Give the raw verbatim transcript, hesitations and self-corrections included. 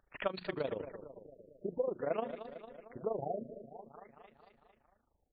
comes to Gretel. Good boy, Gretel. Good boy, home.